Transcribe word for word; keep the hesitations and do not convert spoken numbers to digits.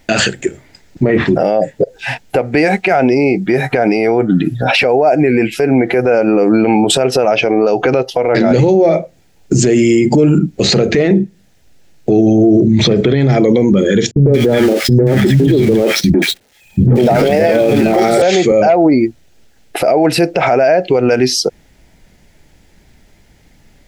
اخر كده ما يفوت. اه طب بيحكي عن ايه بيحكي عن ايه قول لي، شوقني للفيلم كده المسلسل عشان لو كده اتفرج اللي عليه. هو زي يقول اسرتين ومسيطرين على لندن، عرفت؟ ده ده ما ده ده قوي في اول ست حلقات ولا لسه؟